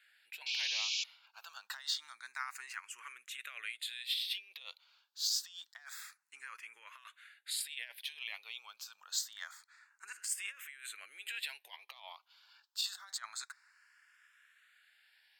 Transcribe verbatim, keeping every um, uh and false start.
状态的啊啊，他们很开心啊，跟大家分享说他们接到了一支新的 C F， 应该有听过哈 ，C F 就是两个英文字母的 C F。那这个 C F 又是什么？明明就是讲广告啊，其实他讲的是